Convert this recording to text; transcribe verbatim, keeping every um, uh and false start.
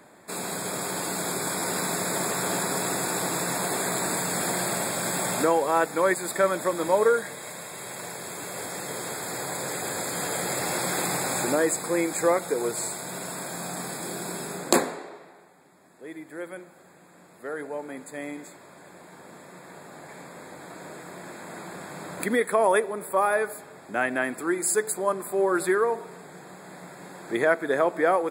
No odd noises coming from the motor. It's a nice clean truck that was lady driven, very well maintained. Give me a call, eight one five, nine nine three, six one four zero. Be happy to help you out with